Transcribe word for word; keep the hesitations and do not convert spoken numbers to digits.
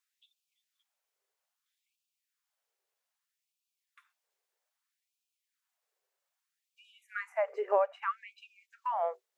Mas Red Hot realmente é muito bom.